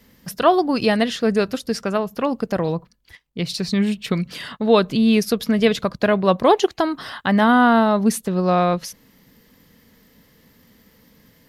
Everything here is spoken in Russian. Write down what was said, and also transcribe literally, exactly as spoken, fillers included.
астрологу, и она решила делать то, что и сказал астролог, это ролог. Я сейчас не шучу. Вот, и, собственно, девочка, которая была проектом, она выставила в